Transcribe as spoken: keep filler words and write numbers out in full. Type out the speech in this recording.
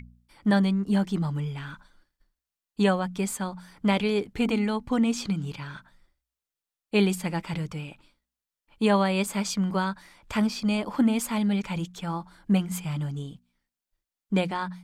너는 여기 머물라. 여호와께서 나를 베델로 보내시느니라. 엘리사가 가로되 여호와의 사심과 당신의 혼의 삶을 가리켜 맹세하노니 내가